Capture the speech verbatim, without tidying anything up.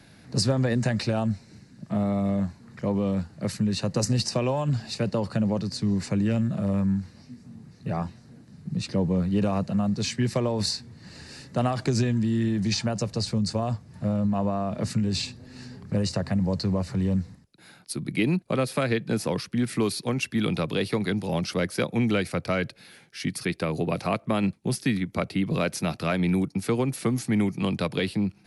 Das werden wir intern klären. Äh, ich glaube, öffentlich hat das nichts verloren. Ich werde auch keine Worte zu verlieren. Ähm, ja, ich glaube, jeder hat anhand des Spielverlaufs danach gesehen, wie, wie schmerzhaft das für uns war. Ähm, aber öffentlich werde ich da keine Worte drüber verlieren. Zu Beginn war das Verhältnis aus Spielfluss und Spielunterbrechung in Braunschweig sehr ungleich verteilt. Schiedsrichter Robert Hartmann musste die Partie bereits nach drei Minuten für rund fünf Minuten unterbrechen.